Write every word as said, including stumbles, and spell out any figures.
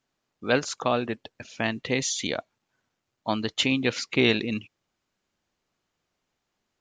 Wells called it a fantasia on the change of scale in